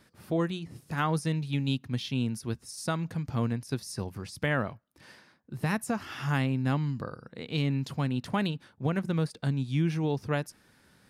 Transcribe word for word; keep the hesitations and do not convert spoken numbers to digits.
forty thousand unique machines with some components of Silver Sparrow. That's a high number. In twenty twenty, one of the most unusual threats